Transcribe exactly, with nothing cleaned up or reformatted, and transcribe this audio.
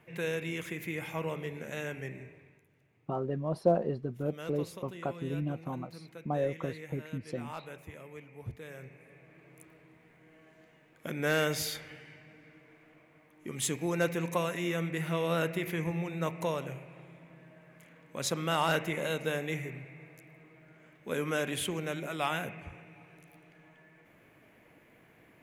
Valdemosa is the birthplace of Catalina Thomas, Majorca's patron saint. الناس يمسكون تلقائيا بهواتفهم النقالة وسماعات آذانهم ويمارسون الألعاب